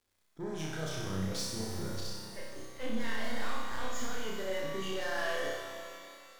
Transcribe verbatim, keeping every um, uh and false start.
Who is your customer in West Northwest? Uh, Yeah, and I'll, I'll tell you the, the, uh,